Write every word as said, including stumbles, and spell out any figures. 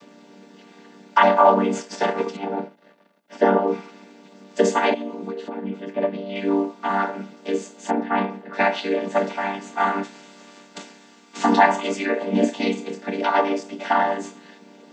I always start with you. So deciding which one of these is going to be you um, is sometimes a crapshoot, and sometimes um, sometimes easier. In this case, it's pretty obvious because